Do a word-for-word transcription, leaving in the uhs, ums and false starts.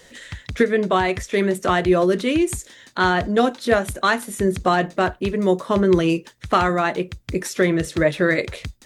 driven by extremist ideologies, uh, not just ISIS-inspired, but even more commonly, far-right e- extremist rhetoric.